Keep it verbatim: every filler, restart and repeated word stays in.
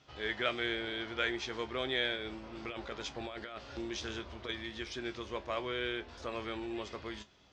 Gramy, wydaje mi się, w obronie, bramka też pomaga. Myślę, że tutaj dziewczyny to złapały, stanowią, można powiedzieć,